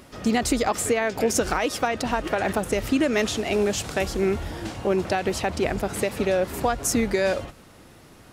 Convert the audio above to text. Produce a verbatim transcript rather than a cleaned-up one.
Die natürlich auch sehr große Reichweite hat, weil einfach sehr viele Menschen Englisch sprechen und dadurch hat die einfach sehr viele Vorzüge.